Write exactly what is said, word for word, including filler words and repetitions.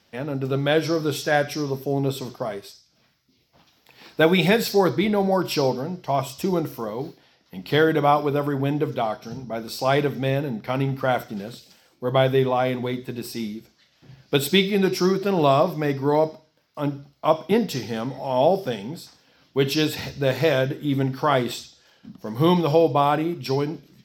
and unto the measure of the stature of the fullness of Christ. That we henceforth be no more children, tossed to and fro, and carried about with every wind of doctrine, by the sleight of men and cunning craftiness, whereby they lie in wait to deceive. But speaking the truth in love, may grow up, un, up into him all things, which is the head, even Christ, from whom the whole body, joined,